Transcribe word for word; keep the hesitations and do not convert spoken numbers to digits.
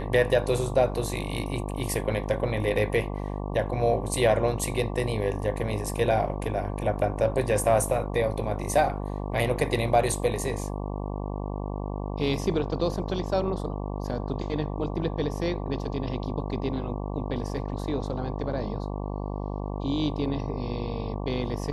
ver ya todos esos datos y, y, y se conecta con el E R P, ya como si llevarlo a un siguiente nivel, ya que me dices que la, que la, que la planta pues ya está bastante automatizada. Imagino que tienen varios P L Cs. Eh, sí, pero está todo centralizado en uno solo. O sea, tú tienes múltiples P L C, de hecho tienes equipos que tienen un, un P L C exclusivo solamente para ellos, y tienes eh, P L C